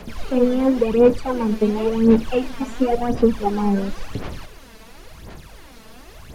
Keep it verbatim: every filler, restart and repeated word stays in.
tenían derecho a mantener en X sierras sus ganados.